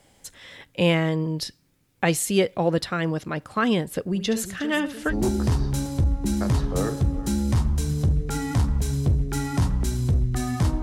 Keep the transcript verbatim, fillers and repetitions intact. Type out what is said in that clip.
And I see it all the time with my clients that we, we just, just kind just of... For- That's her.